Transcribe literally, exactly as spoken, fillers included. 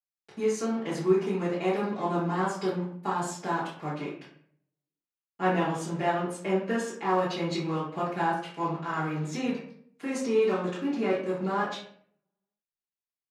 Pearson is working with Adam on a Marsden Fast Start project. I'm Alison Balance, and this Our Changing World podcast from R N Z first aired on the twenty-eighth of March